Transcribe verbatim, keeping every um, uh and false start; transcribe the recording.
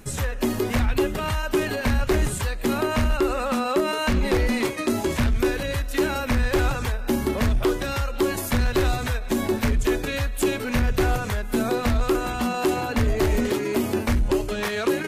يعني قابل اغشك كملت يامي يامي روح درب السلامه جيت بندامه ثاني وغير